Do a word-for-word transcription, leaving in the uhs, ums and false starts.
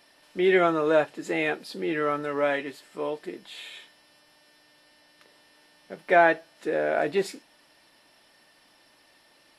Meter on the left is amps, meter on the right is voltage. I've got, uh, I just